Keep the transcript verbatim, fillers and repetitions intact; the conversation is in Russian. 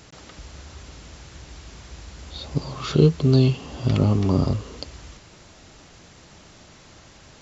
служебный роман